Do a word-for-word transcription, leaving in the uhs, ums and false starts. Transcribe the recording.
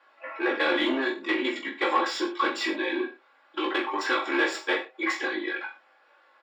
La berline dérive du carrosse traditionnel, dont elle conserve l'aspect extérieur.